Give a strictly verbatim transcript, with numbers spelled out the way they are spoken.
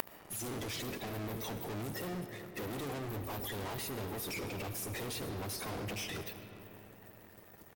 Sie untersteht einem Metropoliten, der wiederum dem Patriarchen der Russisch-Orthodoxen Kirche in Moskau untersteht.